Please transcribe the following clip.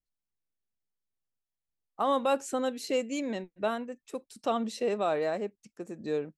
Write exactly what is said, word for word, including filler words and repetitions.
Ama bak sana bir şey diyeyim mi? Bende çok tutan bir şey var ya. Hep dikkat ediyorum.